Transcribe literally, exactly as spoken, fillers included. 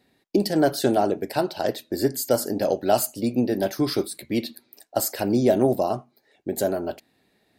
Internationale Bekanntheit besitzt das in der Oblast liegende Naturschutzgebiet Askanija Nowa mit seiner Natur